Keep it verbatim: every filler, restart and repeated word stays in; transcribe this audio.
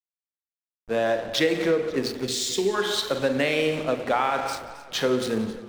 that Jacob is the source of the name of God's chosen